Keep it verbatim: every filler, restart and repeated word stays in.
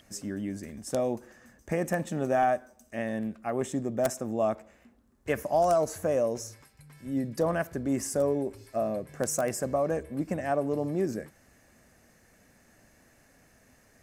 you're using. So pay attention to that, and I wish you the best of luck. If all else fails, you don't have to be so uh, precise about it. We can add a little music.